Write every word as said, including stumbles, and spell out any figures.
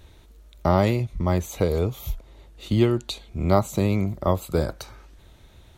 I myself heard nothing of that.